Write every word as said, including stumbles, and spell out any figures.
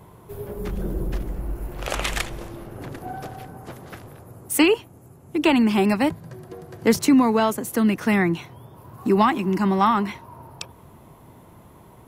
See? You're getting the hang of it. There's two more wells that still need clearing. You want, you can come along.